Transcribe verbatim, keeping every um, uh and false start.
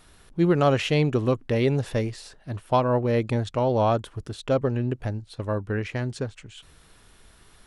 We were not ashamed to look day in the face, and fought our way against all odds with the stubborn independence of our British ancestors.